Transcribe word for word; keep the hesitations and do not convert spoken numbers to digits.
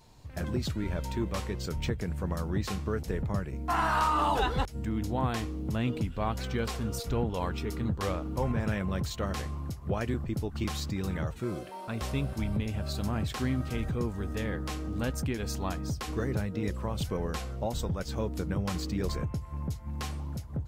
At least we have two buckets of chicken from our recent birthday party. Ow! Dude, why? Lanky Box Justin stole our chicken, bruh. Oh man, I am like starving. Why do people keep stealing our food? I think we may have some ice cream cake over there. Let's get a slice. Great idea, Crossbower. Also, let's hope that no one steals it.